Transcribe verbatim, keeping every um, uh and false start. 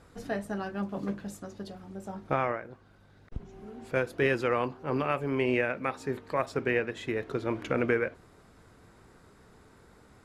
First then I'll go and put my Christmas pyjamas on. Alright then. First beers are on. I'm not having me uh, massive glass of beer this year because I'm trying to be a bit